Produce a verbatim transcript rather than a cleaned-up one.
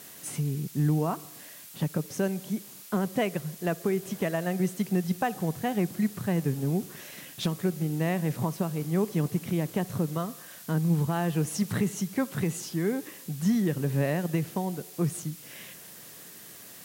ces lois. Jacobson, qui intègre la poétique à la linguistique, ne dit pas le contraire, est plus près de nous. Jean-Claude Milner et François Regnault, qui ont écrit à quatre mains un ouvrage aussi précis que précieux, Dire le vers, défendent aussi